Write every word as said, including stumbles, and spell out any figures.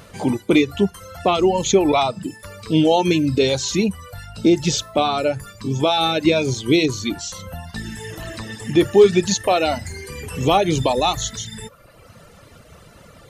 veículo preto parou ao seu lado. Um homem desce e dispara várias vezes. Depois de disparar vários balaços,